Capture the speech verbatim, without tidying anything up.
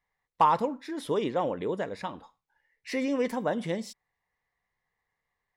把头之所以让我留在了上头，是因为他完全